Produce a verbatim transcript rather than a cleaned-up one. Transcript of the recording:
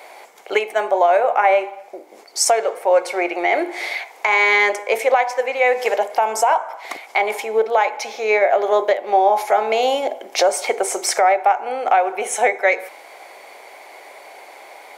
leave them below. I so look forward to reading them. And if you liked the video, give it a thumbs up. And if you would like to hear a little bit more from me, just hit the subscribe button. I would be so grateful.